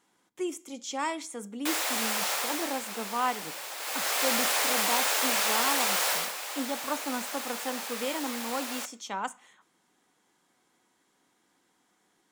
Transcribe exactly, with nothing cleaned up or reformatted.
Ты встречаешься с близкими не чтобы разговаривать, а чтобы страдать и жаловаться. И я просто на сто процентов уверена, многие сейчас